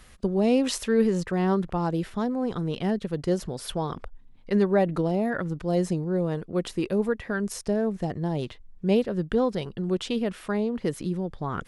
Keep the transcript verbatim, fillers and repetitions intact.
The waves threw his drowned body finally on the edge of a dismal swamp. In the red glare of the blazing ruin which the overturned stove that night made of the building in which he had framed his evil plot,